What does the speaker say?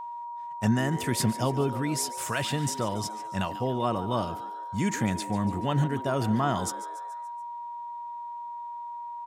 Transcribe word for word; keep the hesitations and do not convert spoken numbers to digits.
And then, through some elbow grease, fresh installs, and a whole lot of love, you transformed one hundred thousand miles